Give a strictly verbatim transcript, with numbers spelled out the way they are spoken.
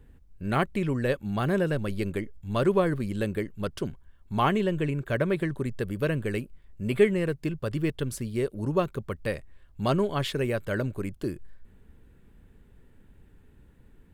நாட்டிலுள்ள மனநல மையங்கள், மறுவாழ்வு இல்லங்கள் மற்றும் மாநிலங்களின் கடமைகள் குறித்த விவரங்களை நிகழ்நேரத்தில் பதிவேற்றம் செய்ய உருவாக்கப்பட்ட மனோஆஷ்ரயா தளம் குறித்து